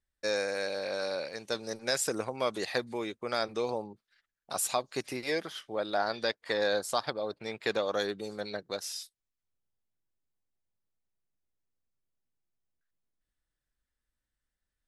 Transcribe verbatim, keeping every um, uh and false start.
آه، انت من الناس اللي هم بيحبوا يكون عندهم اصحاب كتير، ولا عندك آه، صاحب او اتنين كده قريبين منك بس؟